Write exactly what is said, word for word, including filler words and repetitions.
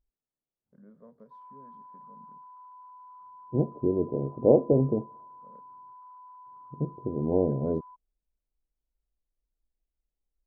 Le vingt pas sûr et j'ai fait le vingt-deux. Ok, bah, t'as t'as pas mal quand même, toi. Ouais. Ok, bah, moi, ouais,